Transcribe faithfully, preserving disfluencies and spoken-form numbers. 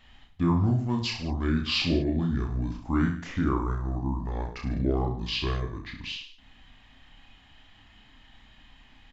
Their movements were made slowly and with great care in order not to alarm the savages.